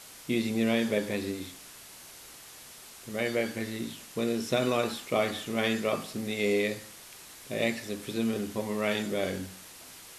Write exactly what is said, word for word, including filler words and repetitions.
using the rainbow passage. The rainbow passage, when the sunlight strikes raindrops in the air, they act as a prism and form a rainbow.